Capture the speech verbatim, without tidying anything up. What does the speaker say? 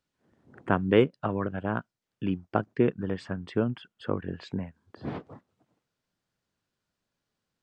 També abordarà l'impacte de les sancions sobre els nens.